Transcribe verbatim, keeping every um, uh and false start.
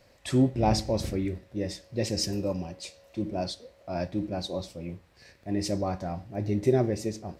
two plus odds for you. Yes, just a single match. Two plus uh two plus odds for you. And it's about um, Argentina versus um,